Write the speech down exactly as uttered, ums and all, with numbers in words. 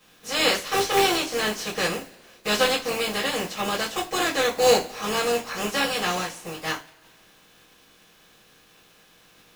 삼십 년이 지난 지금 여전히 국민들은 저마다 촛불을 들고 광화문 광장에 나와 있습니다.